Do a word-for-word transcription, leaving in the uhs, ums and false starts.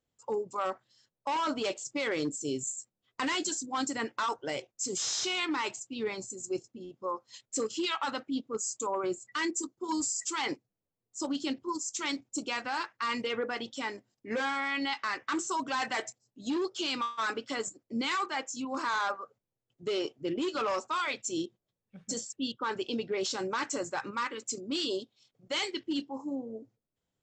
over all the experiences. And I just wanted an outlet to share my experiences with people, to hear other people's stories, and to pull strength. So we can pull strength together and everybody can learn. And I'm so glad that you came on, because now that you have the, the legal authority mm-hmm. to speak on the immigration matters that matter to me, then the people who